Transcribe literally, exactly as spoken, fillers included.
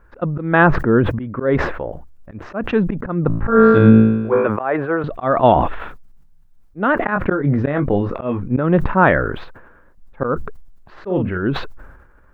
of the maskers be graceful, and such as become the person when the visors are off, not after examples of known attires, Turk, soldiers,